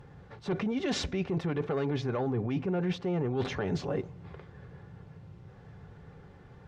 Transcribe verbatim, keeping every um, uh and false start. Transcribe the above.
So can you just speak into a different language that only we can understand, and we'll translate?